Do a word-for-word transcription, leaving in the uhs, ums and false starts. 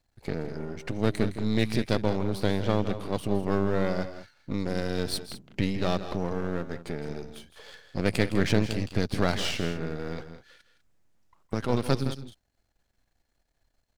Que, euh, je trouvais que le mix était bon. Là. C'était un genre de crossover euh, euh, speed hardcore avec, euh, avec Aggression qui était trash. Euh... Fait qu'on a fait une...